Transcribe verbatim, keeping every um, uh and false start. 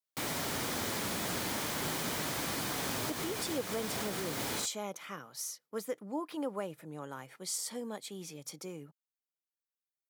The beauty of renting a room in a shared house was that walking away from your life was so much easier to do.